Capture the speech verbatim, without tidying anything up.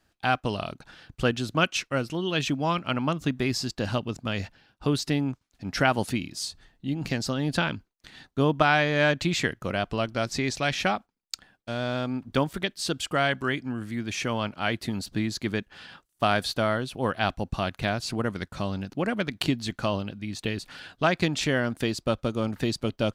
Apolog. Pledge as much or as little as you want on a monthly basis to help with my hosting and travel fees. You can cancel anytime. Go buy a t-shirt. Go to apolog.ca slash shop. Um, don't forget to subscribe, rate, and review the show on iTunes. Please give it five stars or Apple Podcasts or whatever they're calling it, whatever the kids are calling it these days. Like and share on Facebook by going to facebook.com